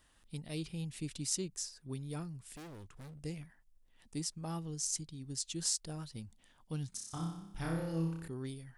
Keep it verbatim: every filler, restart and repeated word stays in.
In eighteen fifty-six, when young Field went there, this marvelous city was just starting on its unparalleled career.